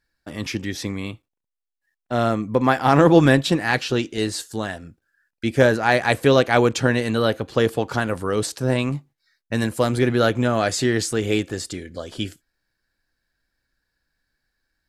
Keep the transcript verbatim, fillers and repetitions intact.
introducing me. Um, but my honorable mention actually is Phlegm, because I, I feel like I would turn it into like a playful kind of roast thing. And then Phlegm's going to be like, no, I seriously hate this dude. Like he